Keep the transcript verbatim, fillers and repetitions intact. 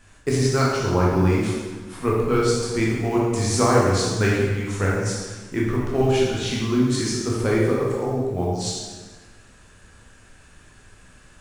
It is natural, I believe, for a person to be more desirous of making new friends in proportion as she loses the favour of old ones.